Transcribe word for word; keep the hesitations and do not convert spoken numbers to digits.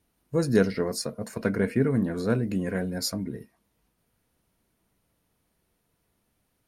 Воздерживаться от фотографирования в зале Генеральной Ассамблеи.